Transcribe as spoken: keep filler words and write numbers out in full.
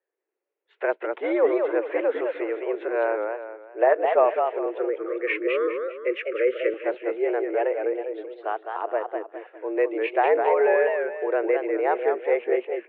Strategie und unsere Philosophie und unsere Leidenschaft von unserem Engagement entsprechend, dass wir hier in einem erdähnlichen Substrat arbeiten und nicht in Steinwolle oder nicht in Nerventechnik,